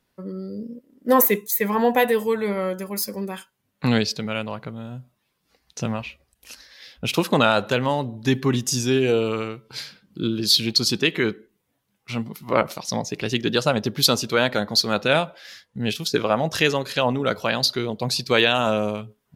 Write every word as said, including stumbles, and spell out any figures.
Euh, non, c'est, c'est vraiment pas des rôles, euh, des rôles secondaires. Oui, c'était maladroit comme... Euh... Ça marche. Je trouve qu'on a tellement dépolitisé euh, les sujets de société que... Je, voilà, forcément, c'est classique de dire ça, mais t'es plus un citoyen qu'un consommateur. Mais je trouve que c'est vraiment très ancré en nous, la croyance qu'en tant que citoyen... Euh,